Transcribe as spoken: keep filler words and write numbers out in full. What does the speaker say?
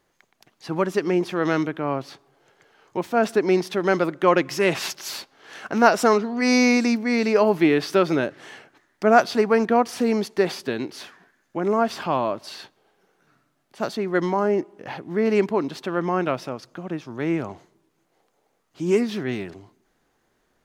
So what does it mean to remember God? Well, first it means to remember that God exists. And that sounds really, really obvious, doesn't it? But actually, when God seems distant, when life's hard, it's actually remind, really important just to remind ourselves, God is real. He is real.